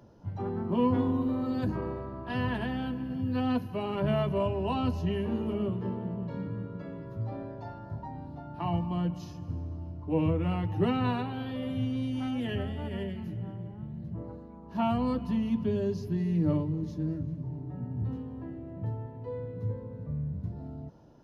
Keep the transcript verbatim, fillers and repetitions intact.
Oh, and if I ever lost you, how much would I cry? How deep is the ocean?